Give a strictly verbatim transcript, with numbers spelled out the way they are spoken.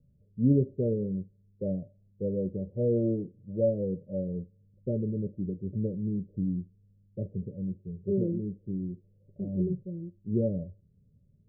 You were saying that there is a whole world of femininity that does not need to back into anything. Does mm. not need to. Um, yeah.